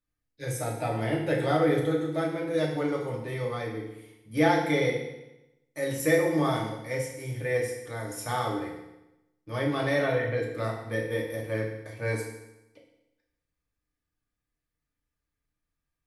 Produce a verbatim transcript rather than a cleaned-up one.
Exactamente, claro, yo estoy totalmente de acuerdo contigo, Javi, ya que el ser humano es irreemplazable. No hay manera de, respla- de, de- de re- res-